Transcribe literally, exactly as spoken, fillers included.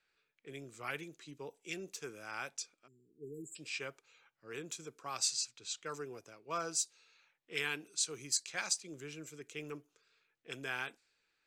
and inviting people into that relationship or into the process of discovering what that was. And so he's casting vision for the kingdom, and that